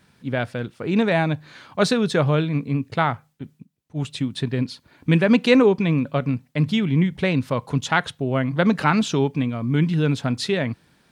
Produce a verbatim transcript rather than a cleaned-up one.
i hvert fald for indeværende, og ser ud til at holde en, en klar positiv tendens. Men hvad med genåbningen og den angivelige nye plan for kontaktsporing? Hvad med grænseåbninger og myndighedernes håndtering?